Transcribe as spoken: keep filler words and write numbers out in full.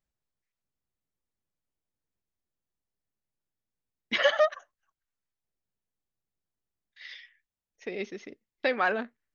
Sí, sí, sí. Soy mala.